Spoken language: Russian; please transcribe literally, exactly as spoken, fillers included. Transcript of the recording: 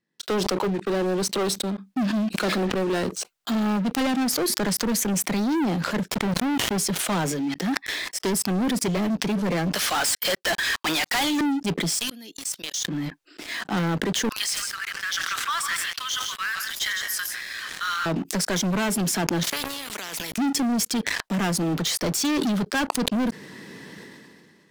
Что же такое биполярное расстройство угу. и как оно проявляется? Биполярное расстройство, расстройство настроения, характеризующееся фазами. Да? Соответственно, мы разделяем три варианта фаз. Это маниакальные, депрессивные и смешанные. А, причем, если говорим даже про фазы, они тоже бывают, встречаются, а, так скажем, в разном соотношении, в разной длительности, по-разному по частоте. И вот так вот мы